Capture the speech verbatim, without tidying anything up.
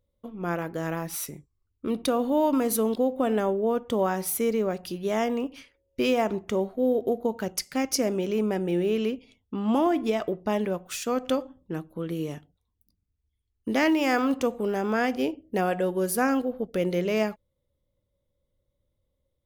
Malagarasi. Mto huu umezungukwa na uoto wa asili wa kijani. Pia mto huu uko katikati ya milima miwili, mmoja upande wa kushoto na kulia. Ndani ya mto kuna maji na wadogo zangu hupendelea